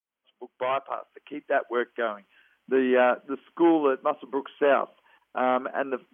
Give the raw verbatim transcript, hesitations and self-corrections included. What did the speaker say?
bypass to keep that work going. The uh, the school at Muswellbrook South um, and the